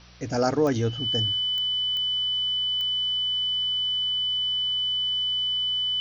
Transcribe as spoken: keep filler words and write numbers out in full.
eta larrua jo zuten.